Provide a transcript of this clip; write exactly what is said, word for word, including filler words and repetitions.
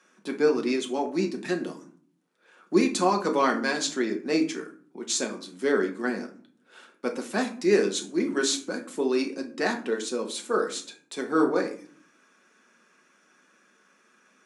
Stability is what we depend on. We talk of our mastery of nature, which sounds very grand. But the fact is, we respectfully adapt ourselves first to her way.